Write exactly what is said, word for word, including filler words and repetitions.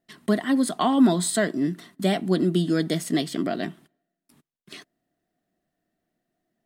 But I was almost certain that wouldn't be your destination, brother.